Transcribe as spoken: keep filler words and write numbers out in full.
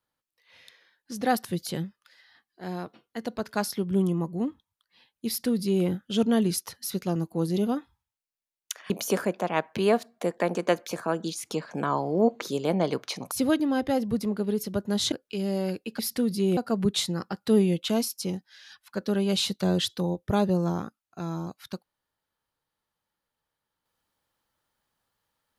Здравствуйте. Э, Это подкаст «Люблю, не могу». И в студии журналист Светлана Козырева. И психотерапевт, и кандидат психологических наук Елена Любченко. Сегодня мы опять будем говорить об отношениях. э, И в студии, как обычно, от той ее части, в которой я считаю, что правила а, в таком